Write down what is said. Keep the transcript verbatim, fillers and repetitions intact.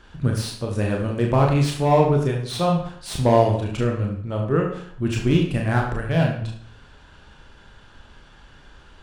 When of the heavenly bodies fall within some small determined number which we can apprehend.